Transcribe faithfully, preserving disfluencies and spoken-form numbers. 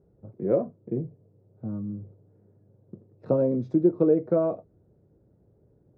Ja, ich. Ähm, ich hatte einen Studienkollegen,